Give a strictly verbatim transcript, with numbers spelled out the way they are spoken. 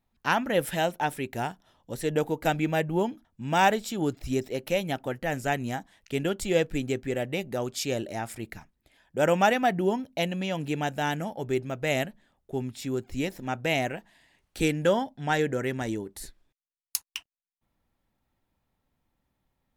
Amref Health Africa osedoko kambi maduong' mar chiwo thieth e Kenya kod Tanzania kendo tiyo e pinje piero adek gauchiel e Afrika. Dwaro mare maduong' en miyo ngima dhano obed maber kuom chiwo thieth maber kendo mayudore mayot.